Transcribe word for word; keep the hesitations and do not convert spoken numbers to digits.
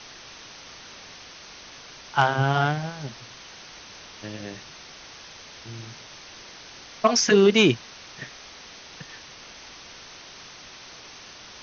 อาเอออืมต้องซื้อดิ